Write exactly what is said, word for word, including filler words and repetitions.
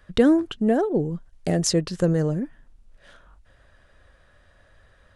"Don't know," answered the miller.